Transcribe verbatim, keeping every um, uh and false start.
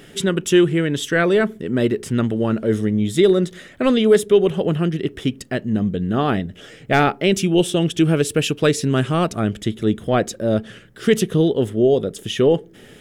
Number two here in Australia, it made it to number one over in New Zealand, and on the U S Billboard Hot one hundred, it peaked at number nine. Uh, anti-war songs do have a special place in my heart. I am particularly quite uh, critical of war, that's for sure.